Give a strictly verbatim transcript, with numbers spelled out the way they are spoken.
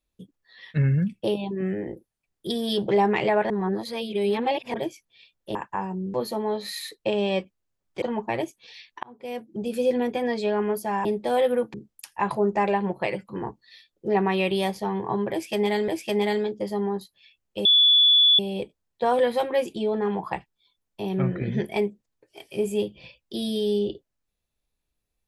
Ujú. Em, y la, ma- la verdad, no sé, yo ya me hombres, eh, ambos somos eh, tres mujeres, aunque difícilmente nos llegamos a, en todo el grupo, a juntar las mujeres, como la mayoría son hombres, generalmente, generalmente somos todos los hombres y una mujer. Ok. Em, en- eh, sí, y